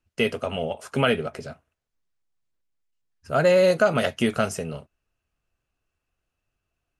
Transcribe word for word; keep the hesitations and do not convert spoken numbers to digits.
定とかも含まれるわけじゃん。あれが、まあ、野球観戦の